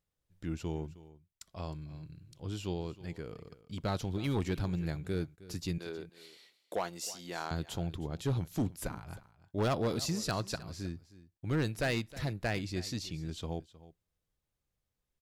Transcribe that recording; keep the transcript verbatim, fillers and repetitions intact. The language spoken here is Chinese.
比如说，嗯，我是说那个以巴冲突，因为我觉得他们两个之间的关系啊、冲突啊，就很复杂啦。我要我其实想要讲的是，我们人在看待一些事情的时候，